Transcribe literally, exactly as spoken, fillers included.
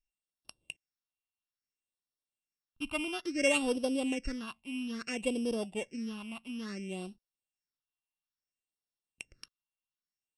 ikũmi na igĩrĩ wahũrithania maita na inya anja nĩ mĩrongo inya na inyanya.